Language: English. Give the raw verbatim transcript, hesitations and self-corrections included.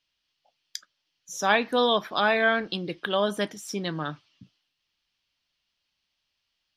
Circle of Iron in the Closet Cinema